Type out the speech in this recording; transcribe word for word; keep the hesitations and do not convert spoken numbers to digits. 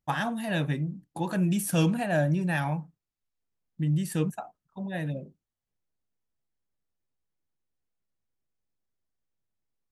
khóa không hay là phải có cần đi sớm hay là như nào? Mình đi sớm sợ không hay là